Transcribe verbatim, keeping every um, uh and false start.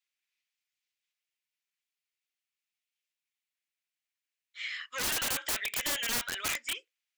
هو أنا جرّبت قبل كده إن أنا أبقى لوحدي